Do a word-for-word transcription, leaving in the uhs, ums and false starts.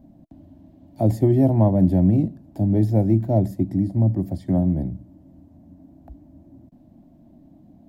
El seu germà Benjamí també es dedica al ciclisme professionalment.